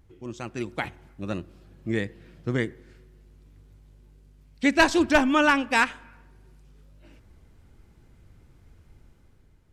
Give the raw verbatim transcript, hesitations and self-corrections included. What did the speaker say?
pun santri akeh ngoten. Nggih. Baik. Kita sudah melangkah